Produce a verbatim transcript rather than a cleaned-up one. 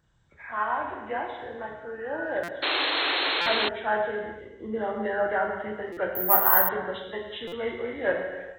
proud gesture, like for real. I'm gonna try to, you know, narrow down a few things, like what I've been listening to lately, and